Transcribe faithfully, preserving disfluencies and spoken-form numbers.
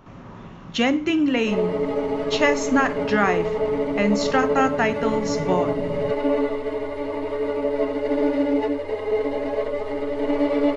Genting Lane, Chestnut Drive, and Strata Titles Board.